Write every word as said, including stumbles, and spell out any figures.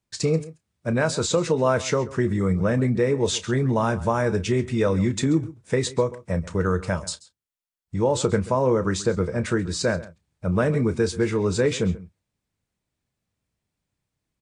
sixteenth, a NASA social live show previewing landing day will stream live via the J P L YouTube, Facebook, and Twitter accounts. You also can follow every step of entry, descent, and landing with this visualization.